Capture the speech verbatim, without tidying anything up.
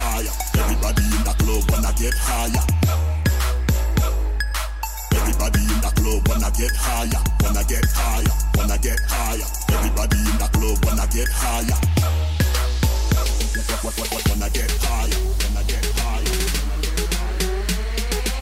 higher. Everybody in the club wanna get higher. Everybody in the club wanna get higher, wanna get higher, wanna get higher. Everybody in the club wanna get higher. Wanna get higher, wanna get higher.